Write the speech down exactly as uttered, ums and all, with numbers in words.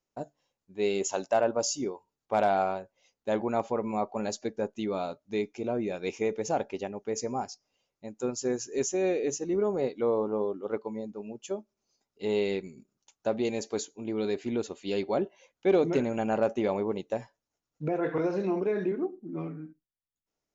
de saltar al vacío para de alguna forma con la expectativa de que la vida deje de pesar, que ya no pese más. Entonces, ese, ese libro me lo, lo- lo recomiendo mucho. Eh, También es pues un libro de filosofía igual, pero ¿Me, tiene una narrativa muy bonita. me recuerdas el nombre del libro? No,